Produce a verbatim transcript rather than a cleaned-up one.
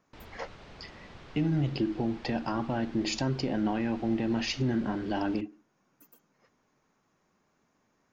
Im Mittelpunkt der Arbeiten stand die Erneuerung der Maschinenanlage.